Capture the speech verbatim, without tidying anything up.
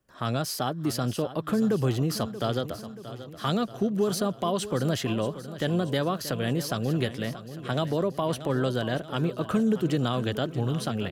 हांगा सात दिसांचो अखंड भजनी सप्ता जाता. हांगा खूब वर्सां पावस पडनाशिल्लो, तेन्ना देवाक सगळ्यांनी सांगून घेतलें, हांगा बरो पावस पडलो जाल्यार आमी अखंड तुजें नांव घेतात म्हुणून सांगलें.